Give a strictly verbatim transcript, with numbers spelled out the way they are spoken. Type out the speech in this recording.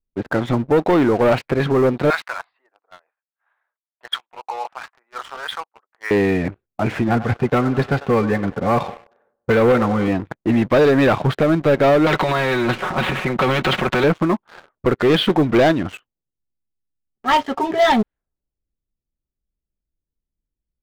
descansa un poco y luego a las tres vuelvo a entrar hasta las siete otra vez. Es un poco fastidioso eso porque al final prácticamente estás todo el día en el trabajo. Pero bueno, muy bien. Y mi padre, mira, justamente acabo de hablar con él hace cinco minutos por teléfono porque hoy es su cumpleaños. Ah, ¿es su cumpleaños?